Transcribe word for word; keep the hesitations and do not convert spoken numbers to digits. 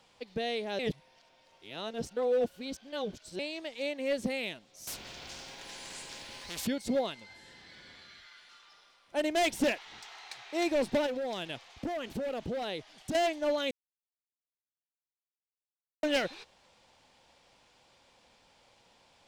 Bay has Giannis Norofis no same in his hands. He shoots one. And he makes it. Eagles by one. Point four to play. Dang the lane.